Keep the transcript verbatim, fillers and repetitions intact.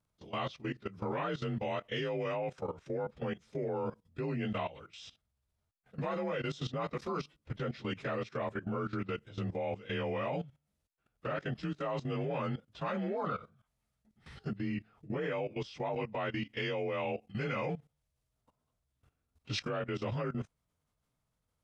last week that Verizon bought A O L for four point four billion dollars. And by the way, this is not the first potentially catastrophic merger that has involved A O L. Back in two thousand one, Time Warner, the whale, was swallowed by the A O L minnow, described as one hundred